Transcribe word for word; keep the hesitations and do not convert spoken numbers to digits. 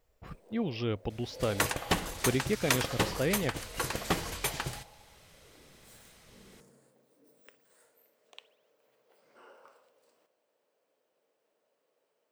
И уже подустали. По реке, конечно, расстояние...